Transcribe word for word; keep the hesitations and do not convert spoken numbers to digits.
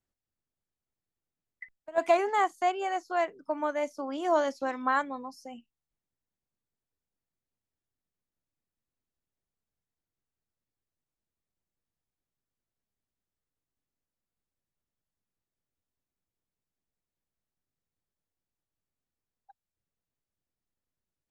Pero que hay una serie de su, her- como de su hijo, de su hermano, no sé.